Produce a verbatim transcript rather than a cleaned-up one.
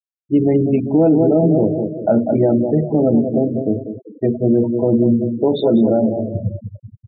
Y me indicó el bronce al gigantesco del frente, que se descoyuntó saludando.